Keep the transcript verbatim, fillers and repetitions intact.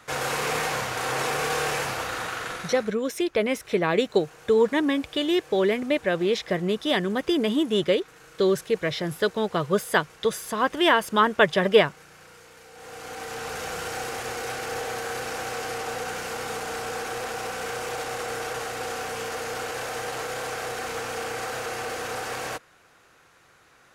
जब रूसी टेनिस खिलाड़ी को टूर्नामेंट के लिए पोलैंड में प्रवेश करने की अनुमति नहीं दी गई तो उसके प्रशंसकों का गुस्सा तो सातवें आसमान पर चढ़ गया।